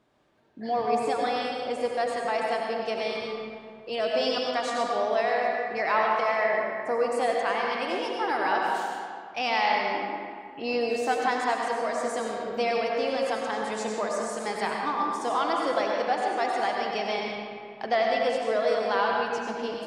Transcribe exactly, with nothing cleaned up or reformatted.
more recently is the best advice I've been given. You know, being a professional bowler, you're out there for weeks at a time, and it can get kind of rough. And you sometimes have a support system there with you, and sometimes your support system is at home. So honestly, like, the best advice that I've been given that I think has really allowed me to compete